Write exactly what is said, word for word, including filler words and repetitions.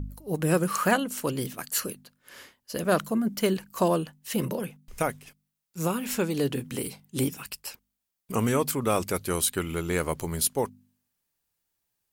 och behöver själv få livvaktsskydd. Så jag är välkommen till Carl Finnborg. Tack. Varför ville du bli livvakt? Ja, men jag trodde alltid att jag skulle leva på min sport.